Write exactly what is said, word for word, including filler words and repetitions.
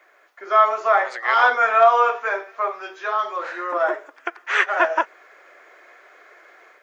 Because I was like, was I'm one. an elephant from the jungle. And you were like,